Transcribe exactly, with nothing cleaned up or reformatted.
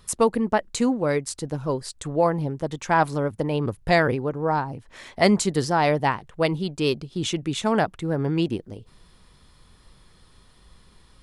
spoken but two words to the host to warn him that a traveler of the name of Perry would arrive, and to desire that, when he did, he should be shown up to him immediately.